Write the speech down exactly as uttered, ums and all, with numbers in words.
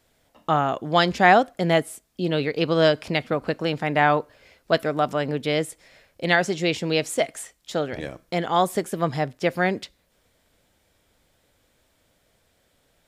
uh, one child, and that's, you know, you're able to connect real quickly and find out what their love language is. In our situation, we have six children, yeah. and all six of them have different